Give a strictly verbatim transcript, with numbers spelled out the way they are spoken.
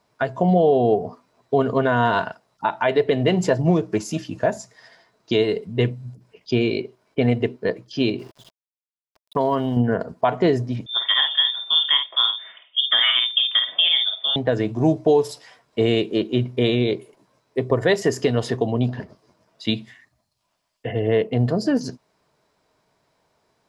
hay como un, una, hay dependencias muy específicas que, de, que, tiene de, que son partes distintas de grupos, eh, eh, eh, eh, por veces que no se comunican, ¿sí? Eh, entonces,